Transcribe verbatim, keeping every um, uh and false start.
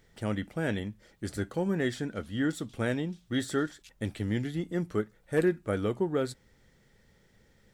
County planning is the culmination of years of planning, research, and community input headed by local residents.